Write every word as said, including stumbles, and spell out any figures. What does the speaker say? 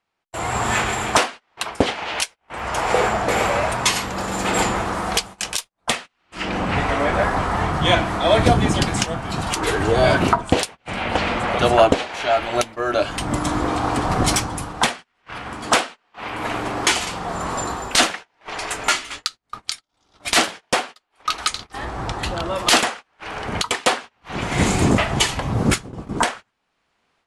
Yeah, I like how these are constructed. Yeah. Double up shot in Limberta. I love my